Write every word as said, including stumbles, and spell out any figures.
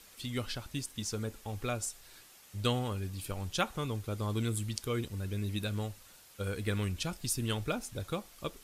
figures chartistes qui se mettent en place dans les différentes charts. Hein. Donc là, dans la dominance du Bitcoin, on a bien évidemment euh, également une charte qui s'est mise en place, d'accord. Hop,